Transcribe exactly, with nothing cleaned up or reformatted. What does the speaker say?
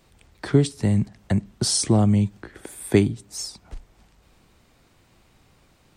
Christian and Islamic faiths.